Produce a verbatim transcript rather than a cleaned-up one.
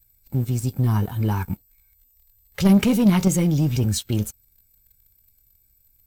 wie Signalanlagen. Klein Kevin hatte sein Lieblingsspiel